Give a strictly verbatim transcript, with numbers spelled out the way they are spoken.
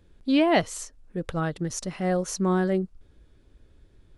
"Yes," replied Mister Hale, smiling.